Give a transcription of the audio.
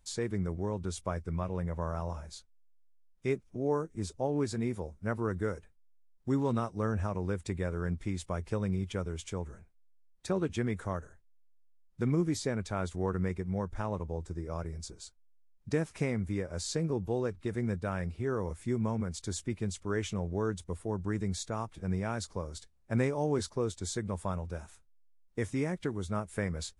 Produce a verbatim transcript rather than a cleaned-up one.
saving the world despite the muddling of our allies. It, war, is always an evil, never a good. We will not learn how to live together in peace by killing each other's children. Tilda Jimmy Carter. The movie sanitized war to make it more palatable to the audiences. Death came via a single bullet, giving the dying hero a few moments to speak inspirational words before breathing stopped and the eyes closed, and they always closed to signal final death. If the actor was not famous,